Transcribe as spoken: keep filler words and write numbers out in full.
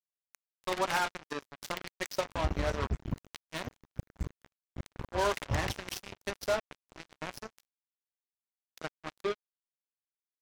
So what happens is when somebody picks up on the other end, or if an answering machine picks up, leaves a message, press one, two,